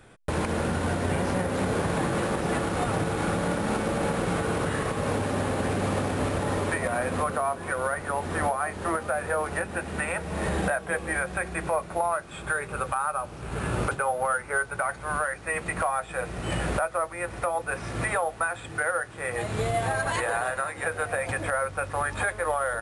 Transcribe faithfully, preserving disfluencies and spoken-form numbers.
Look off to your right, you'll see behind Suicide Hill gets its name. That fifty to sixty foot plunge straight to the bottom. But don't worry, here at the docks we're very safety cautious. That's why we installed this steel mesh barricade. Yeah, I know you guys are thinking, Travis, that's only chicken wire.